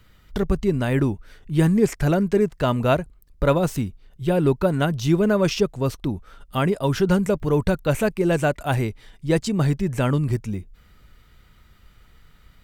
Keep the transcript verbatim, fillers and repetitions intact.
राष्ट्रपती नायडू यांनी स्थलांतरित कामगार, प्रवासी या लोकांना जीवनावश्यक वस्तू आणि औषधांचा पुरवठा कसा केला जात आहे याची माहिती जाणून घेतली.